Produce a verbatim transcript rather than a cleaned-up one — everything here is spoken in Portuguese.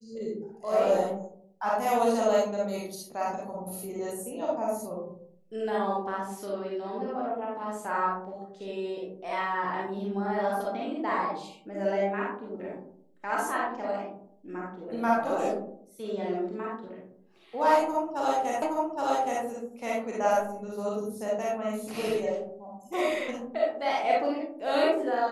É, até hoje ela ainda meio que te trata como filha assim ou passou? Não, passou e não demorou para passar, porque é a, a minha irmã, ela só tem idade, mas ela é matura. Ela sabe que ela é matura. Imatura? Sim, ela é muito matura. Uai, como que ela quer, como que ela quer, quer cuidar assim, dos outros, você até mais filha? É, é porque antes ela